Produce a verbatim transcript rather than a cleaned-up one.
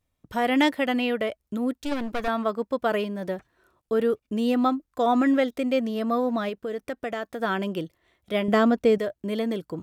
ഭരണഘടനയുടെ നൂറ്റിയൊൻപതാം വകുപ്പ് പറയുന്നത്, ഒരു നിയമം കോമൺവെൽത്തിൻ്റെ നിയമവുമായി പൊരുത്തപ്പെടാത്തതാണെങ്കിൽ രണ്ടാമത്തേത് നിലനിൽക്കും.